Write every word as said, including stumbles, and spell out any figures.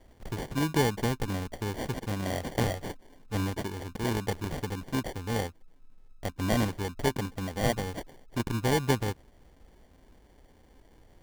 to speed their dopamine to assist in their affairs, in which it was agreed that he should in future live. At the moment he had taken from the robbers, he conveyed thither